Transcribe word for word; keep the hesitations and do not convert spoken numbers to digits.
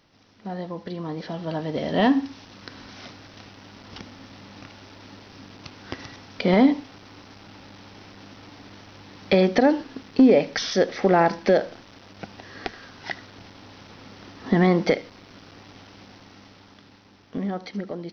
la levo prima di farvela vedere, che è Etran I X Full Art. Ovviamente in ottime condizioni.